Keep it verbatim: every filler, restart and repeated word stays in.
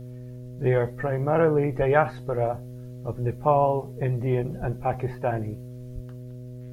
They are primarily diaspora of Nepal, Indian and Pakistani.